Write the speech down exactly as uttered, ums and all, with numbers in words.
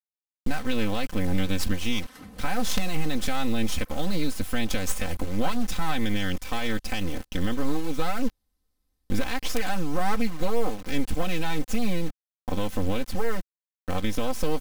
Not really likely under this regime. Kyle Shanahan and John Lynch have only used the franchise tag one time in their entire tenure. Do you remember who it was on? It was actually on Robbie Gould in twenty nineteen, although for what it's worth, Robbie's also a